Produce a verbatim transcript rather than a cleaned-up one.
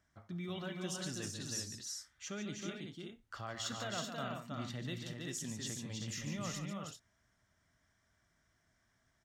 farklı bir yol haritası çizebiliriz. Şöyle, şöyle ki karşı taraftan bir hedef kitlesini çekmeyi düşünüyorsunuz.